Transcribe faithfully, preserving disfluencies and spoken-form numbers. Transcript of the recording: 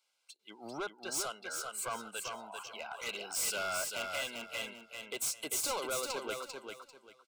ripped asunder from the jaw. Yeah, it is, uh, and, and, and, and it's it's still a relatively